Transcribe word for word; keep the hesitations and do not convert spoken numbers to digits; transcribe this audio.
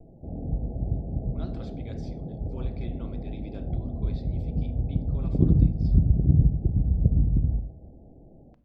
Un'altra spiegazione vuole che il nome derivi dal turco e significhi piccola fortezza.